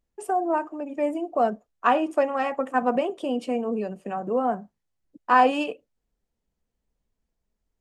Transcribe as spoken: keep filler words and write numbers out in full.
Conversando lá comigo de vez em quando. Aí foi numa época que tava bem quente aí no Rio, no final do ano. Aí